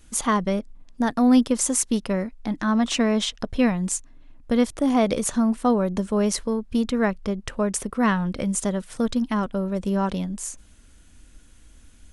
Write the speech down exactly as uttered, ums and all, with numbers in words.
This habit not only gives the speaker an amateurish appearance, but if the head is hung forward, the voice will be directed towards the ground instead of floating out over the audience.